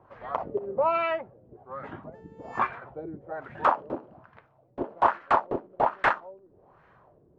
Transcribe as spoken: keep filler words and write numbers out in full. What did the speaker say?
Bye. That's right. That's better than trying to push.